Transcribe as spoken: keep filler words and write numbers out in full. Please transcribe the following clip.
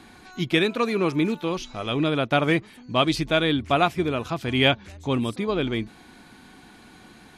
y que dentro de unos minutos, a la una de la tarde, va a visitar el Palacio de la Aljafería con motivo del veinte